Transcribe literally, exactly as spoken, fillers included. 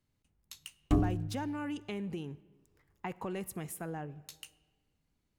By January ending, I collect my salary.